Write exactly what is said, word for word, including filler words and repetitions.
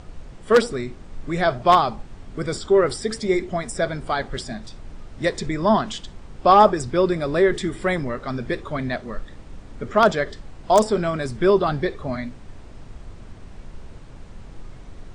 Firstly, we have Bob with a score of sixty-eight point seven five percent. Yet to be launched, Bob is building a Layer two framework on the Bitcoin network. The project, also known as Build on Bitcoin,